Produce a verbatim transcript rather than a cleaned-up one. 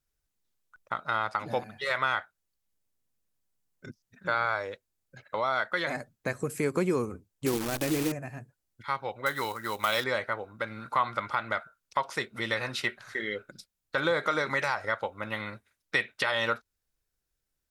อ่าสังคมมันแย่อ่ามากใช่แต่ว่าก็ยัแต่งแต่คุณฟิลก็อยู่อยู่มาได้เรื่อยๆนะฮะครับผมก็อยู่อยู่มาเรื่อยๆครับผมเป็นความสัมพันธ์แบบท็อกซิก รีเลชั่นชิพ คือจะเลิกก็เลิกไม่ได้ครับผมมันยังติดใจในรถ